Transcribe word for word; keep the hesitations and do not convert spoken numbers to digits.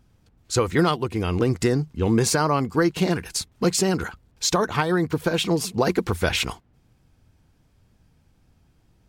So if you're not looking on LinkedIn, you'll miss out on great candidates like Sandra. Start hiring professionals like a professional.